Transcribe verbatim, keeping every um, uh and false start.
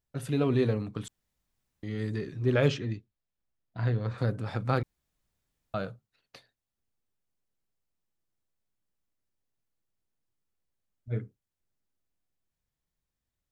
ألف ليلة وليلة لأم كلثوم. دي, دي العشق دي. أيوه كنت بحبها جدا. أيوه. أيوه.